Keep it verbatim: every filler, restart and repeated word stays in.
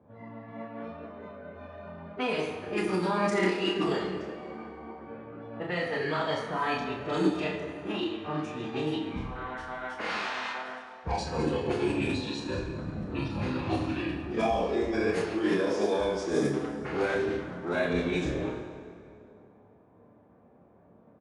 This is London, England. But there's another side you don't get to see on T V. I'll start up with the news just then. Y'all ignorant and free, that's all I'm saying. Right, right, amazing.